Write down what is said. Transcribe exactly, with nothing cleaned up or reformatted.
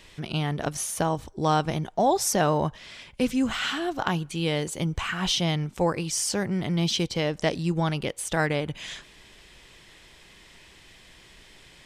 and of self-love. And also, if you have ideas and passion for a certain initiative that you want to get started,